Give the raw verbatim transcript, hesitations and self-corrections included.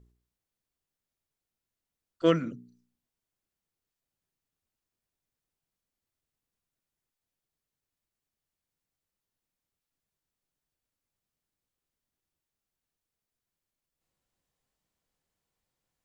كله.